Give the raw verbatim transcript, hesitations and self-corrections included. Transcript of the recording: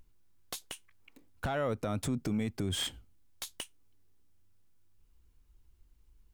carrot and two tomatoes.